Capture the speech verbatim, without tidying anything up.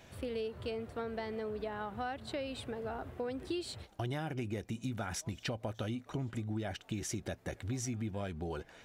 Filéként van benne ugye a harcsa is, meg a ponty is. A nyárligeti ivásznik csapatai krumpligulyást készítettek vízibivajból,